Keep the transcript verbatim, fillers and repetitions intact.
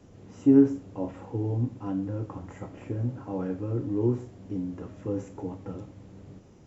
sales of home under construction however rose in the first quarter